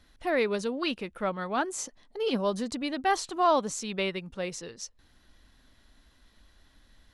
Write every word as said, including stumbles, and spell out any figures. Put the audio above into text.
Perry was a week at Cromer once, and he holds it to be the best of all the sea-bathing places.